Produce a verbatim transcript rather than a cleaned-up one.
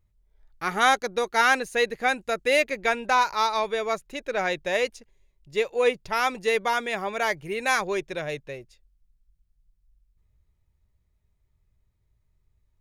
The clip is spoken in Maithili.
अहाँक दोकान सदिखन ततेक गन्दा आ अव्यवस्थित रहैत अछि जे ओहिठाम जयबामे हमरा घृणा होइत रहैत अछि।